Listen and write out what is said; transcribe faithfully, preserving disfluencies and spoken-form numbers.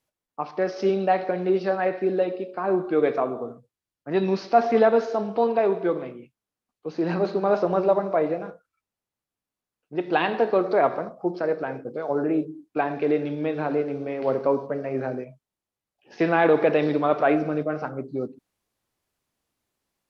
After seeing that condition I feel like की काय उपयोग आहे चालू करून. म्हणजे नुसता सिलेबस संपवून काय उपयोग नाहीये. तो सिलेबस तुम्हाला समजला पण पाहिजे ना. म्हणजे प्लॅन तर करतोय आपण, खूप सारे प्लॅन करतोय ऑलरेडी. प्लॅन केले, निम्मे झाले, निम्मे वर्कआउट पण नाही झाले. स्टील माझ्या डोक्यात आहे, मी तुम्हाला प्राइस मनी पण सांगितली होती.